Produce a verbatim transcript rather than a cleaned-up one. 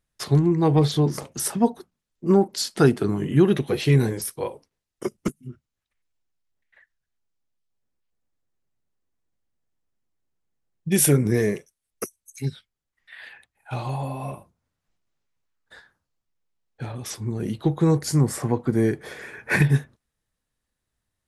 そんな場所、砂漠の地帯ってあの夜とか冷えないんですか？ですよね。いやー、いやー、そんな異国の地の砂漠で